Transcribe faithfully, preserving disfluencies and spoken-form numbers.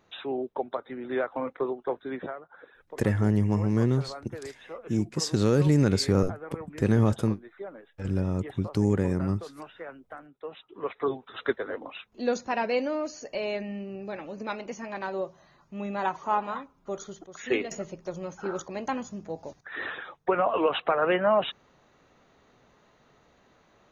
su compatibilidad con el producto a utilizar. Tres años más o menos. Y qué sé yo, es linda la ciudad. Tienes bastante la cultura y demás. No sean tantos los productos que tenemos. Los parabenos, eh, bueno, últimamente se han ganado muy mala fama por sus posibles sí. efectos nocivos. Coméntanos un poco. Bueno, los parabenos